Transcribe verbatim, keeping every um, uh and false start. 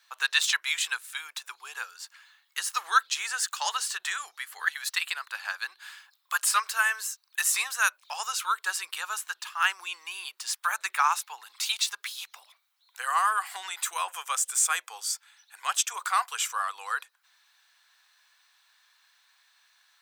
but the distribution of food to the widows. It's the work Jesus called us to do before he was taken up to heaven, but sometimes it seems that all this work doesn't give us the time we need to spread the gospel and teach the people. There are only twelve of us disciples, and much to accomplish for our Lord.